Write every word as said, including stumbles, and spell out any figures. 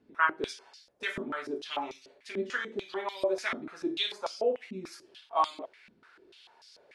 practice different ways of telling to make sure you can bring all of this out, because it gives the whole piece um,